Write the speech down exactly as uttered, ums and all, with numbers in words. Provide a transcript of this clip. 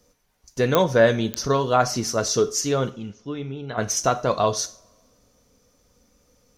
Denove mi tro lasis la socion influi min anstataŭ aŭskulti.